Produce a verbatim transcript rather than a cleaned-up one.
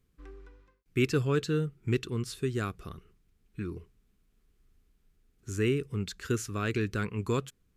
Bete heute mit uns für Japan. Lu. See und Chris Weigel danken Gott